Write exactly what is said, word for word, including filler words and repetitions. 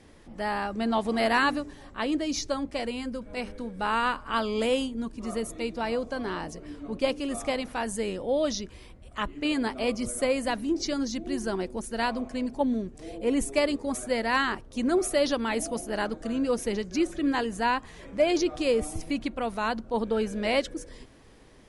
da menor vulnerável, ainda estão querendo perturbar a lei no que diz respeito à eutanásia. O que é que eles querem fazer? Hoje, a pena é de seis a vinte anos de prisão, é considerado um crime comum. Eles querem considerar que não seja mais considerado crime, ou seja, descriminalizar, desde que fique provado por dois médicos